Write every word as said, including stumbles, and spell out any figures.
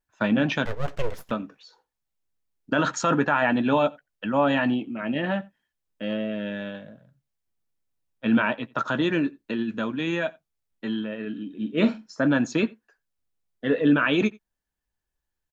فاينانشال ريبورتنج ستاندردز. ده الاختصار بتاعها، يعني اللي هو اللي هو يعني معناها آه المع... التقارير الدوليه الايه استنى نسيت المعايير